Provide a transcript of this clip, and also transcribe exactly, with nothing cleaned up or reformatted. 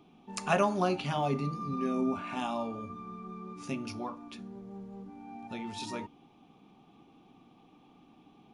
I don't like how I didn't know how things worked. Like, it was just like,